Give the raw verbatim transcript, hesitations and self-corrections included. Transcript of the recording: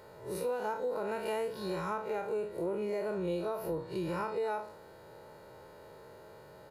उसके बाद आपको करना क्या है कि यहाँ पे आपको एक कोड मिल जाएगा मेगा फोर्टी। यहाँ पे आप